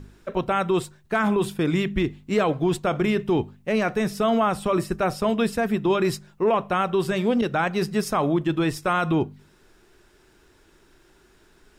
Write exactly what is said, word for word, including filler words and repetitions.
Deputados Carlos Felipe e Augusta Brito, em atenção à solicitação dos servidores lotados em unidades de saúde do Estado.